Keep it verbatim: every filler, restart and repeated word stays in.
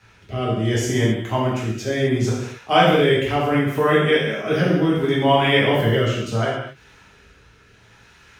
part of the S E N commentary team. He's over there covering for it. I had a word with him on air, off air, I should say.